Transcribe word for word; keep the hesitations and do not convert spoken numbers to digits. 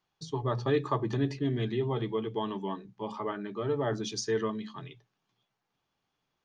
صحبت‌های کاپیتان تیم‌ملی والیبال بانوان با خبرنگار ورزش سه را می‌خوانید.